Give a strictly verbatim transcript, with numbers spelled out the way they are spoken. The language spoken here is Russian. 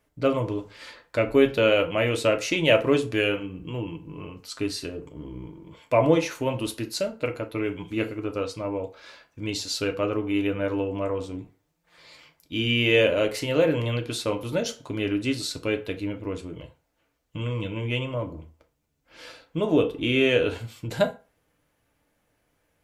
Давно было. Какое-то мое сообщение о просьбе, ну, так сказать, помочь фонду «Спеццентр», который я когда-то основал вместе со своей подругой Еленой Орловой-Морозовой. И Ксения Ларина мне написала: ты знаешь, сколько меня людей засыпают такими просьбами? Ну, нет, ну я не могу. Ну вот, и да.